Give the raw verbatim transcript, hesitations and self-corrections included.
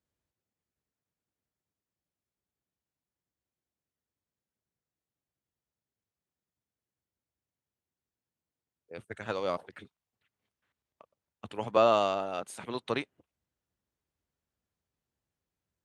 فكره حلوه قوي على فكره. هتروح بقى تستحملوا الطريق.